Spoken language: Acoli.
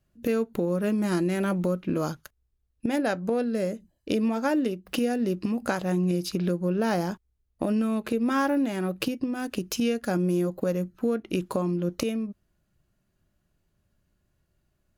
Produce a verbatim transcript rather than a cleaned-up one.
pe opore me anena bot lwak. Me labole, i mwaka alip ki alip mukato angec i lobo Ulaya, onongo kimaro neno kit ma kitye ka miyo kwede puot i kom lutim